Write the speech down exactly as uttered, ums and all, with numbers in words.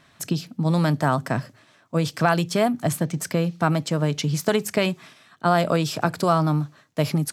monumentálkach. O ich kvalite, estetickej, pamäťovej či historickej, ale aj o ich aktuálnom technickom